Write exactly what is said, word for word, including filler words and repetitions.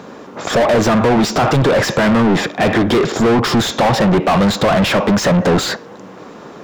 For example, we're starting to experiment with aggregate flow through stores and department store and shopping centers.